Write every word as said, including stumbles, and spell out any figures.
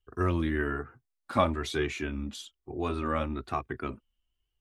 earlier conversations was around the topic of